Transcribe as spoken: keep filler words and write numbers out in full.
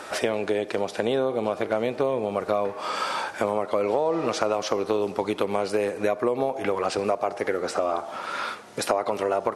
acción que, que hemos tenido, que hemos acercamiento, hemos marcado, hemos marcado el gol, nos ha dado sobre todo un poquito más de, de aplomo y luego la segunda parte creo que estaba, estaba controlada por